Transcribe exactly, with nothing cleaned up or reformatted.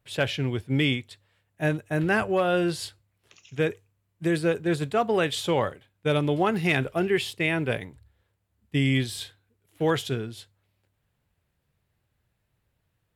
session with meat, and and that was that there's a there's a double-edged sword. That on the one hand, understanding these forces